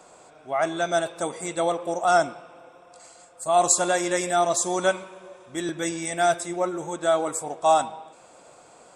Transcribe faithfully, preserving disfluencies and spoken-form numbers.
وعلمنا التوحيد والقرآن، فأرسل إلينا رسولا بالبينات والهدى والفرقان،